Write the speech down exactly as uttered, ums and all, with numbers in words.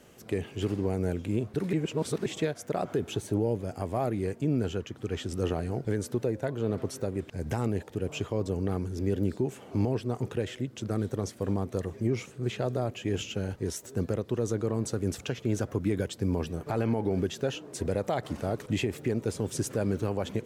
źródła energii. Drugie, no oczywiście straty przesyłowe, awarie, inne rzeczy, które się zdarzają. Więc tutaj także na podstawie danych, które przychodzą nam z mierników, można określić, czy dany transformator już wysiada, czy jeszcze jest temperatura za gorąca, więc wcześniej zapobiegać tym można. Ale mogą być też cyberataki, tak? Dzisiaj wpięte są w systemy to właśnie